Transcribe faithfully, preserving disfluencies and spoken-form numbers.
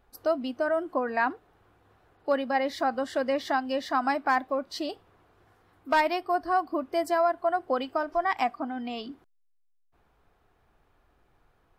তো বিতরণ করলাম। পরিবারের সদস্যদের সঙ্গে সময় পার করছি। বাইরে কোথাও ঘুরতে যাওয়ার কোনো পরিকল্পনা এখনো নেই।